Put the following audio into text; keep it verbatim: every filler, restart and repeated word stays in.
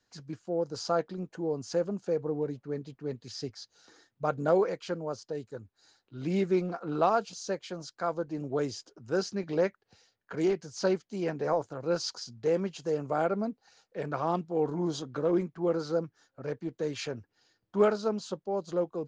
before the cycling tour on the seventh of February twenty twenty-six, but no action was taken, leaving large sections covered in waste. This neglect created safety and health risks, damaged the environment, and harmed Pauru's growing tourism reputation. Tourism supports local